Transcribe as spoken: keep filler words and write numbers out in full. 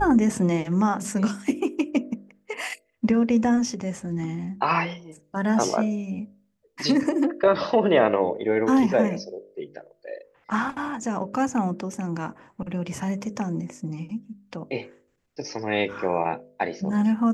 なんですね。まあ、すごい料理男子ですね。あ、いい。素晴らあ、まあ、しい。実家の方にあの、いろいろ機材はいはい。が揃っていたので、ああ、じゃあお母さんお父さんがお料理されてたんですね、きっと。え、ちょっとその影響はありそうです。なるほ